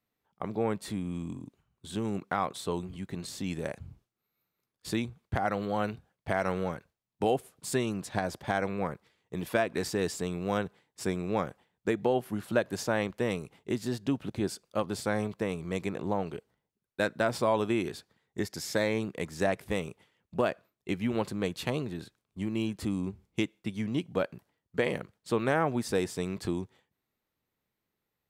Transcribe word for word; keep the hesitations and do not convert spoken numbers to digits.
I'm going to zoom out so you can see that. See, pattern one, pattern one. Both scenes has pattern one. In fact, it says scene one, scene one. They both reflect the same thing. It's just duplicates of the same thing, making it longer. That, that's all it is. It's the same exact thing. But if you want to make changes, you need to hit the unique button. Bam. So now we say scene two,